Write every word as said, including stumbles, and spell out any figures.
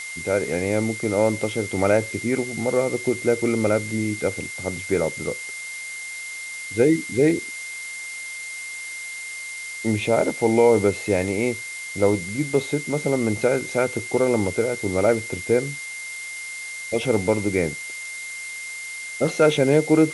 انت عارف يعني هي ممكن اه انتشرت وملاعب كتير، ومرة واحدة كل- تلاقي كل الملاعب دي اتقفلت، محدش بيلعب دلوقتي. زي زي مش عارف والله، بس يعني ايه، لو جيت بصيت مثلا من ساعة ساعة الكرة لما طلعت والملاعب الترتان انتشرت برضه جامد، بس عشان هي كرة